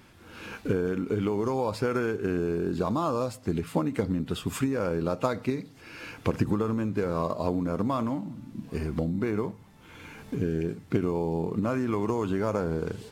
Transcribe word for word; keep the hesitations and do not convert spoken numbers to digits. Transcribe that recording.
Eh, logró hacer eh, llamadas telefónicas mientras sufría el ataque, particularmente a, a un hermano, eh, bombero, eh, pero nadie logró llegar a,